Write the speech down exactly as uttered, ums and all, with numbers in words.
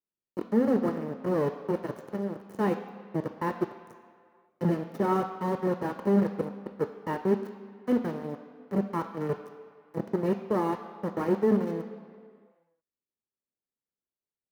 The only one in the world who has plain sight instead of happiness, and then jog all over that home again to put cabbage and onions and potatoes, and to make broth or rice and meat